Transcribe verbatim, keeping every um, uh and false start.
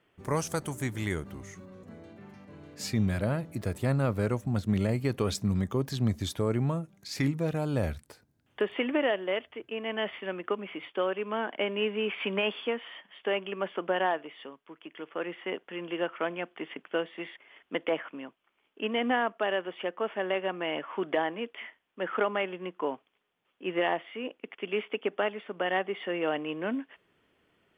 πρόσφατο βιβλίο τους. Σήμερα η Τατιάνα Αβέροφ μας μιλάει για το αστυνομικό της μυθιστόρημα Silver Alert. Το Silver Alert είναι ένα αστυνομικό μυθιστόρημα εν είδη συνέχειας στο έγκλημα στον Παράδεισο, που κυκλοφόρησε πριν λίγα χρόνια από τις εκδόσεις Μετέχμιο. Είναι ένα παραδοσιακό, θα λέγαμε, whodunit με χρώμα ελληνικό. Η δράση εκτελήσεται και πάλι στον Παράδεισο Ιωαννίνων,